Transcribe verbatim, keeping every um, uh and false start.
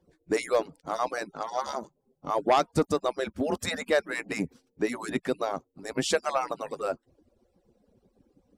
ദൈവം ആമേൻ ആ ആ വാഗ്ദത്തം നമ്മിൽ പൂർത്തീകരിക്കാൻ വേണ്ടി ദൈവം ഒരുക്കുന്ന നിമിഷങ്ങളാണെന്നുള്ളത്